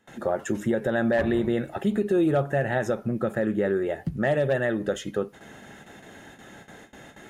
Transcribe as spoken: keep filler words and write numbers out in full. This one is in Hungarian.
Karcsú fiatalember lévén a kikötői raktárházak munkafelügyelője mereven elutasított.